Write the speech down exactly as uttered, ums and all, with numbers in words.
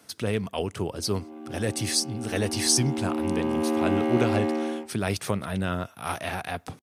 Display im Auto, also relativ, ein relativ simpler Anwendungsfall oder halt vielleicht von einer A R-App.